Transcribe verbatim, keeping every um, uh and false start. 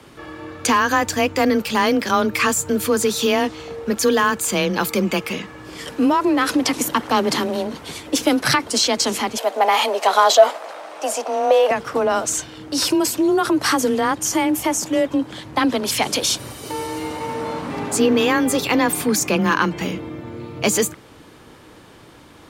Tara trägt einen kleinen grauen Kasten vor sich her mit Solarzellen auf dem Deckel. Morgen Nachmittag ist Abgabetermin. Ich bin praktisch jetzt schon fertig mit meiner Handygarage. Die sieht mega cool aus. Ich muss nur noch ein paar Solarzellen festlöten, dann bin ich fertig. Sie nähern sich einer Fußgängerampel. Es ist